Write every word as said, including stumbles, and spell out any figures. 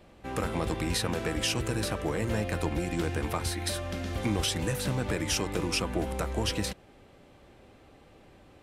Πραγματοποιήσαμε περισσότερες από ένα εκατομμύριο επεμβάσεις. Νοσηλεύσαμε περισσότερους από οκτακόσιες